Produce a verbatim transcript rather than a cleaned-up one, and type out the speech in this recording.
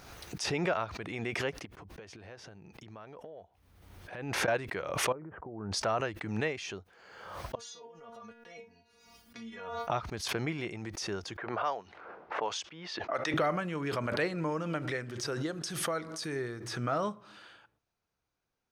tænker Ahmed egentlig ikke rigtigt på Basil Hassan i mange år. Han færdiggør folkeskolen, starter i gymnasiet, og så under ramadanen bliver Ahmeds familie inviteret til København for at spise. Og det gør man jo i ramadan måned, man bliver inviteret hjem til folk til, til mad.